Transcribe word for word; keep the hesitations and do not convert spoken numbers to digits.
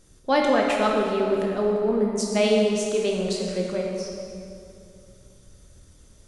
Why do I trouble you with an old woman's vain misgivings and regrets?